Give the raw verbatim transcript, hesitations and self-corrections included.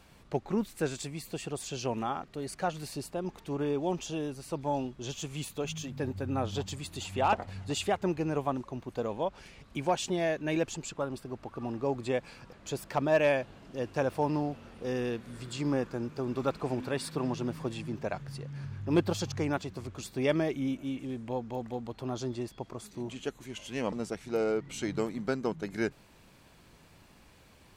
Pokrótce rzeczywistość rozszerzona to jest każdy system, który łączy ze sobą rzeczywistość, czyli ten, ten nasz rzeczywisty świat, ze światem generowanym komputerowo. I właśnie najlepszym przykładem jest tego Pokémon Go, gdzie przez kamerę telefonu y, widzimy ten, tę dodatkową treść, z którą możemy wchodzić w interakcję. No my troszeczkę inaczej to wykorzystujemy, i, i, bo, bo, bo, bo to narzędzie jest po prostu... Dzieciaków jeszcze nie ma, one za chwilę przyjdą i będą te gry